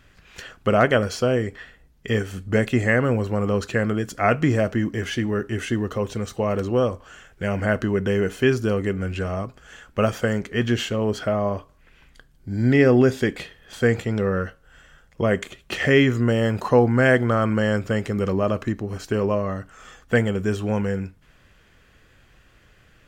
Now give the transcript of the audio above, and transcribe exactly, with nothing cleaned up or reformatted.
But I gotta say, if Becky Hammon was one of those candidates, I'd be happy if she were if she were coaching a squad as well. Now I'm happy with David Fizdale getting a job, but I think it just shows how Neolithic thinking, or like caveman, Cro-Magnon man thinking that a lot of people still are, thinking that this woman